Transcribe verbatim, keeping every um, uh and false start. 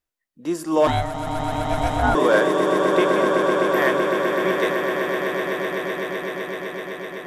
These laws were taken and written